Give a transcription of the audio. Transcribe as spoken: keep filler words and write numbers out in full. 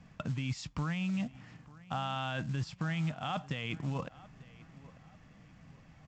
the spring, uh, the spring update will.